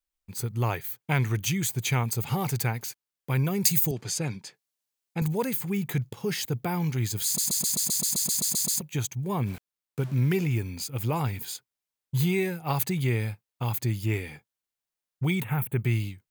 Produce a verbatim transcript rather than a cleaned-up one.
at life and reduce the chance of heart attacks by ninety-four percent. And what if we could push the boundaries of not just one, but millions of lives, year after year after year? We'd have to be